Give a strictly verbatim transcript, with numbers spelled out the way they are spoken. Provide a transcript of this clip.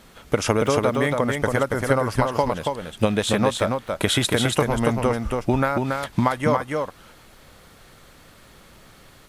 pero sobre, pero sobre todo también con especial atención a los más jóvenes, jóvenes donde, se, donde nota se nota que existe que en estos momentos, momentos una, una mayor, mayor